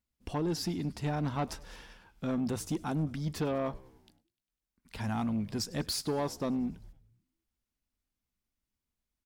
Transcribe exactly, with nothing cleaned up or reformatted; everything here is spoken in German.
Policy intern hat, ähm, dass die Anbieter, keine Ahnung, des App Stores dann